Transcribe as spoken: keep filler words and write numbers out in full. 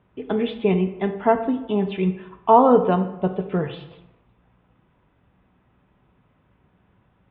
the understanding, and properly answering all of them but the first.